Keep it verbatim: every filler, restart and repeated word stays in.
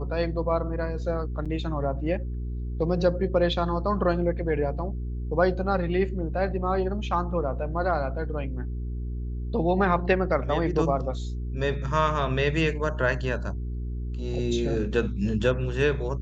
होता है, एक दो बार मेरा ऐसा कंडीशन हो जाती है, तो मैं जब भी परेशान होता हूँ ड्राइंग लेके बैठ जाता हूँ, तो भाई इतना रिलीफ मिलता है, दिमाग एकदम शांत हो जाता है, मजा आ जाता है ड्राइंग में। तो वो मैं हफ्ते में करता मैं हूँ भी एक दो दो बार बस। मैं हाँ हाँ मैं भी एक बार ट्राई किया था कि अच्छा। जब जब मुझे बहुत